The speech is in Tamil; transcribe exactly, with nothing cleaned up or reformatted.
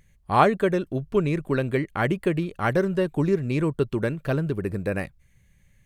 ஆழ்கடல் உப்பு நீர்க்குளங்கள் அடிக்கடி அடர்ந்த குளிர் நீரோட்டத்துடன் கலந்து விடுகின்றன.